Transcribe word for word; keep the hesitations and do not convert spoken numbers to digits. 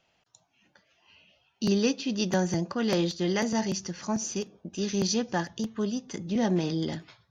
Il étudie dans un collège de lazaristes français dirigé par Hippolyte Duhamel.